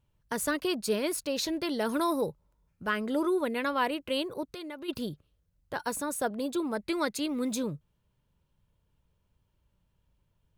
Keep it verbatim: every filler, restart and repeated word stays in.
असां खे जंहिं स्टेशन ते लहिणो हो, बैंगलुरु वञण वारी ट्रेन उते न बीठी, त असां सभिनी जूं मतियूं अची मुंझियूं।